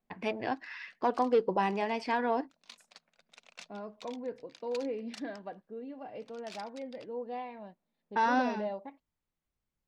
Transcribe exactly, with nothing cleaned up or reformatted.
bản thân nữa. Còn công việc của bạn dạo này sao rồi? Ờ, công việc của tôi thì vẫn cứ như vậy, tôi là giáo viên dạy yoga mà, thì cứ đều À, đều khách.